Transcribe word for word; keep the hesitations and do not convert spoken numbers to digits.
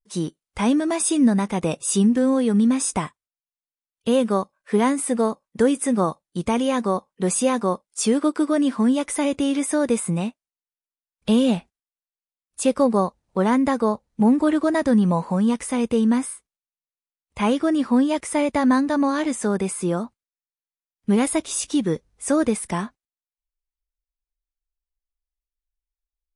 き、タイムマシンの中で新聞を読みました。英語、フランス語、ドイツ語、イタリア語、ロシア語、中国語に翻訳されているそうですね。ええ。チェコ語、オランダ語、モンゴル語などにも翻訳されています。タイ語に翻訳された漫画もあるそうですよ。紫式部、そうですか？